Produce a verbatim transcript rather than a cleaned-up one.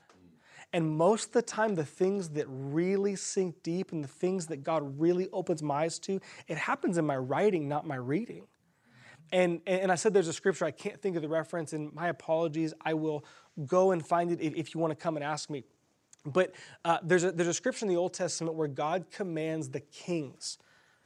And most of the time, the things that really sink deep and the things that God really opens my eyes to, it happens in my writing, not my reading. And, and I said there's a scripture, I can't think of the reference, and my apologies, I will go and find it if, if you want to come and ask me. But uh, there's, a, there's a scripture in the Old Testament where God commands the kings